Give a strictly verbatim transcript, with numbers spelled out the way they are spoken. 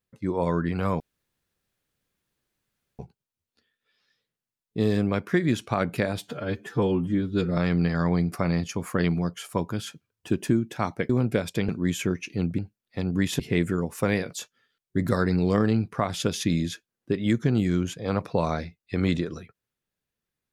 you already know. In my previous podcast, I told you that I am narrowing Financial Framework's focus to two topics: investing and research in and recent behavioral finance, regarding learning processes that you can use and apply immediately.